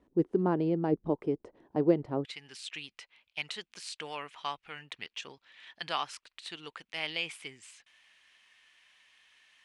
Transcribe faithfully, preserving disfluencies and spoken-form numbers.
With the money in my pocket, I went out in the street, entered the store of Harper and Mitchell, and asked to look at their laces.